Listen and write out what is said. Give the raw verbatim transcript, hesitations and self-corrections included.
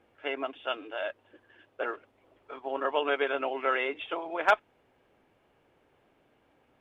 payments, and uh, they're vulnerable maybe at an older age. So we have